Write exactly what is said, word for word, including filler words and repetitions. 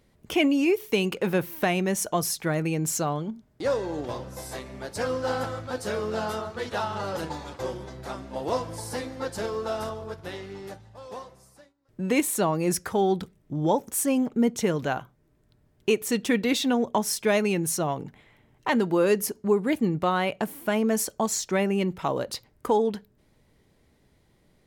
Can you think of a famous Australian song? Yo, waltzing Matilda, Matilda, me darling. Oh, come waltzing Matilda with me. Waltzing... This song is called Waltzing Matilda. It's a traditional Australian song, and the words were written by a famous Australian poet called